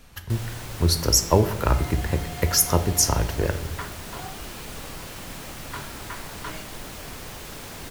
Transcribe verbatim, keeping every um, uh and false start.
Muss das Aufgabegepäck extra bezahlt werden?